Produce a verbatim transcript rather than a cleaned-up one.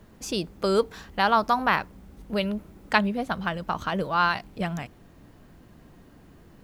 ฉีดปุ๊บแล้วเราต้องแบบเว้นการมีเพศสัมพันธ์หรือเปล่าคะหรือว่ายังไง